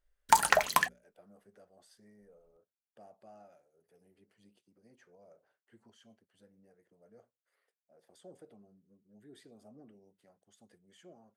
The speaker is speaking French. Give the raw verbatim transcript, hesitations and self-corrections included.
Elle permet en fait d'avancer euh, pas à pas euh, vers une vie plus équilibrée, tu vois, euh, plus consciente et plus alignée avec nos valeurs. Euh, de toute façon, en fait, on, en- on- on vit aussi dans un monde où- qui est en constante évolution, hein.